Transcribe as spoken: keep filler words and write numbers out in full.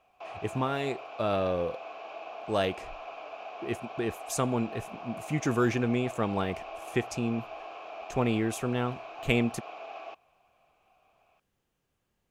If my, uh, like, if, if someone, if future version of me from, like, fifteen, twenty years from now came to